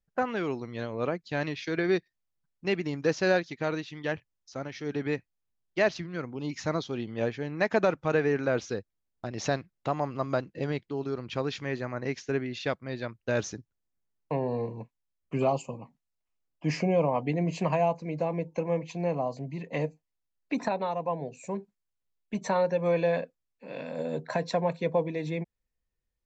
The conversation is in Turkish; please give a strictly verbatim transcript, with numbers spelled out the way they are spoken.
Ben de yoruldum genel olarak. Yani şöyle bir ne bileyim deseler ki kardeşim gel sana şöyle bir gerçi bilmiyorum bunu ilk sana sorayım ya. Şöyle ne kadar para verirlerse hani sen tamam lan ben emekli oluyorum çalışmayacağım hani ekstra bir iş yapmayacağım dersin. Hmm, güzel soru. Düşünüyorum ama benim için hayatımı idame ettirmem için ne lazım? Bir ev, bir tane arabam olsun. Bir tane de böyle e, kaçamak yapabileceğim